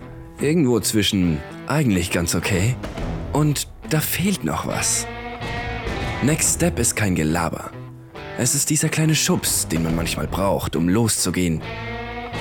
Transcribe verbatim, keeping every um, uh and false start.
Irgendwo zwischen eigentlich ganz okay und da fehlt noch was. Next Step ist kein Gelaber. Es ist dieser kleine Schubs, den man manchmal braucht, um loszugehen.